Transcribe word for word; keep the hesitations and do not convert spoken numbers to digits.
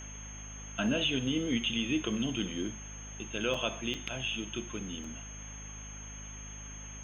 Un hagionyme utilisé comme nom de lieu est alors appelé hagiotoponyme.